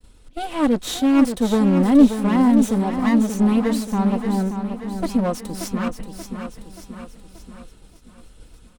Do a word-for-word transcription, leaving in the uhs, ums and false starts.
He had a chance to win many friends and have all his neighbors fond of him, but he was too sloppy.